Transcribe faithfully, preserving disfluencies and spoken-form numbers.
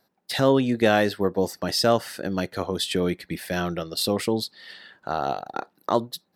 tell you guys where both myself and my co-host Joey could be found on the socials. Uh, I'll